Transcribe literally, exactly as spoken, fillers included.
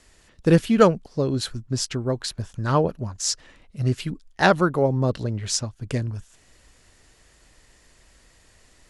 that if you don't close with Mister Rokesmith now at once, and if you ever go a muddling yourself again with